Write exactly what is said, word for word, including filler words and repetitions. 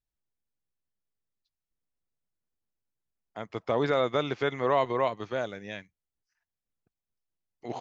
انت التعويذ على ده اللي فيلم رعب رعب فعلا يعني.